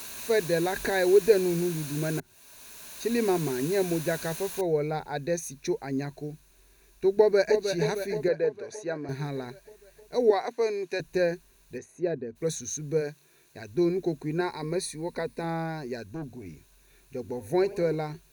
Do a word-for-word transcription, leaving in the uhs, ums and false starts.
Feɖela kae wode nu nuɖuɖu me na. Tsilimama nye modzakafefewɔla aɖe si tso Anyako. Togbɔ be etsi hafi ge ɖe dɔ sia me hã la, ewɔa eƒe nutete ɖe sia ɖe kple susu be yeado nukokoe na ame siwo katã yeado goe. Dzɔgbevɔ̃etɔe la,